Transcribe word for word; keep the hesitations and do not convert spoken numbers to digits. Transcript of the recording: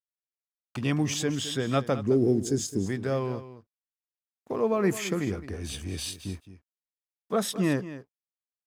K němuž jsem se na tak dlouhou cestu vydal, kolovaly všelijaké zvěsti. Vlastně